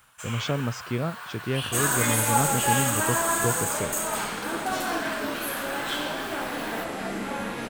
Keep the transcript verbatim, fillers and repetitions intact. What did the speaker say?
למשל מזכירה שתהיה אחראית גם על הזנת נתונים בתוך דוח אקסל.